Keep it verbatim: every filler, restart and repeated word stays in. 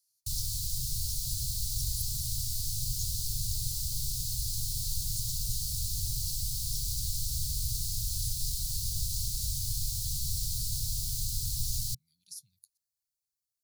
rysunek.